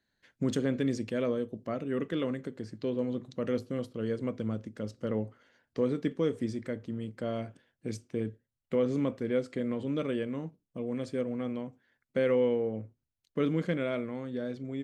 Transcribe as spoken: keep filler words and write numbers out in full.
Mucha gente ni siquiera la va a ocupar. Yo creo que la única que sí todos vamos a ocupar el resto de nuestra vida es matemáticas, pero todo ese tipo de física, química, este, todas esas materias que no son de relleno, algunas sí, algunas no, pero pues muy general, ¿no? Ya es muy